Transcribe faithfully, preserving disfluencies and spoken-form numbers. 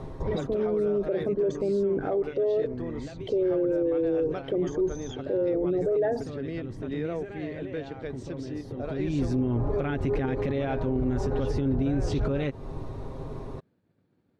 Son, por ejemplo, son autores que, que en sus eh, novelas il turismo pratica ha creato una situazione di insicurezza.